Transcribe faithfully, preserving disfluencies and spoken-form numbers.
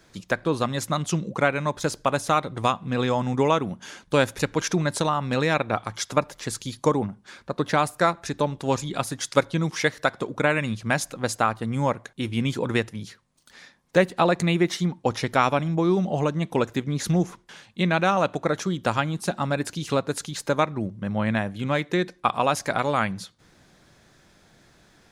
Díky takto zaměstnancům ukradeno přes padesát dva milionů dolarů. To je v přepočtu necelá miliarda a čtvrt českých korun. Tato částka přitom tvoří asi čtvrtinu všech takto ukradených mezd ve státě New York i v jiných odvětvích. Teď ale k největším očekávaným bojům ohledně kolektivních smluv. I nadále pokračují tahanice amerických leteckých stevardů, mimo jiné v United a Alaska Airlines.